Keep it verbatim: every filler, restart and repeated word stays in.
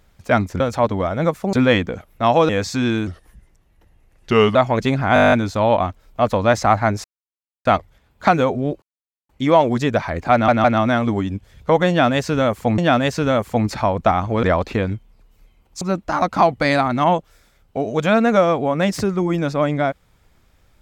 这样子真的超毒啦，那个风之类的，然后或者也是，就在黄金海岸的时候啊，然后走在沙滩上，看着无一望无际的海滩，然后然后那样录音。可我跟你讲，那次的风，跟你讲那次的风超大，我聊天，真的大到靠背啦。然后我我觉得那个我那次录音的时候，应该